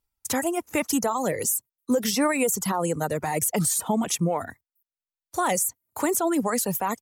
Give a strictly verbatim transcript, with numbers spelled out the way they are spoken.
starting at fifty dollars. Luxurious Italian leather bags and so much more. Plus, Quince only works with factories